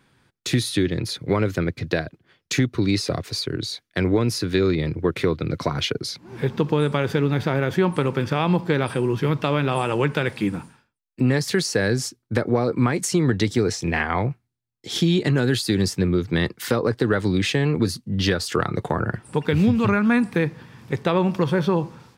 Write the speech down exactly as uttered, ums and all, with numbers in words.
Two students, one of them a cadet, two police officers, and one civilian were killed in the clashes. Esto puede parecer una exageración, pero pensábamos que la revolución estaba en la, a la vuelta de la esquina. Nestor says that while it might seem ridiculous now, he and other students in the movement felt like the revolution was just around the corner. Porque el mundo realmente estaba en un proceso